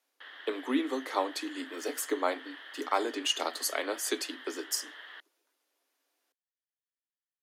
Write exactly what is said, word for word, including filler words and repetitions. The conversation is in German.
Im Greenville County liegen sechs Gemeinden, die alle den Status einer City besitzen.